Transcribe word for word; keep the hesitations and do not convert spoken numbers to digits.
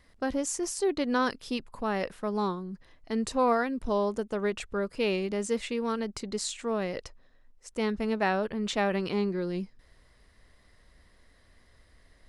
But his sister did not keep quiet for long, and tore and pulled at the rich brocade as if she wanted to destroy it, stamping about and shouting angrily.